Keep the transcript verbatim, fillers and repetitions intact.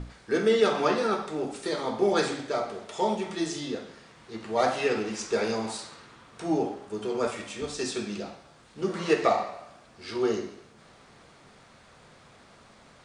Le meilleur moyen pour faire un bon résultat, pour prendre du plaisir et pour acquérir de l'expérience pour vos tournois futurs, c'est celui-là. N'oubliez pas, jouez